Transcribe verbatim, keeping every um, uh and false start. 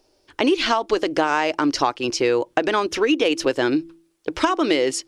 I need help with a guy I'm talking to. I've been on three dates with him. The problem is,